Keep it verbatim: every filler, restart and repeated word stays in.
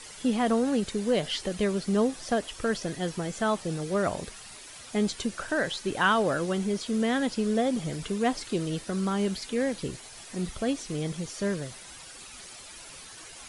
He had only to wish that there was no such person as myself in the world, and to curse the hour when his humanity led him to rescue me from my obscurity, and place me in his service.